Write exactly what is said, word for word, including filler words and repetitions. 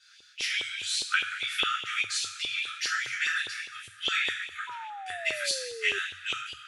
Jews, I would be found doing some deed of true humanity, of wide and beneficent and noble.